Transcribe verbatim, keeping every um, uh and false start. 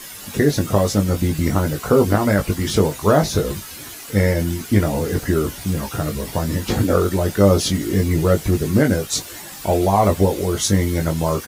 Kaysen caused them to be behind the curve. Now they have to be so aggressive. And, you know, if you're, you know, kind of a financial nerd like us you, and you read through the minutes, a lot of what we're seeing in the market